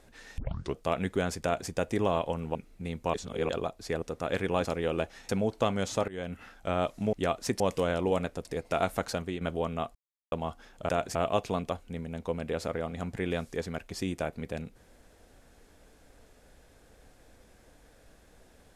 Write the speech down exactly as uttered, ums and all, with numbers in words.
Tota, nykyään sitä, sitä tilaa on niin paljon siellä, siellä tota, erilaisilla sarjoille. Se muuttaa myös sarjojen ää, mu- ja sit muotoa ja luonnetta, että F X:n viime vuonna tämä Atlanta-niminen komediasarja on ihan briljantti esimerkki siitä, että miten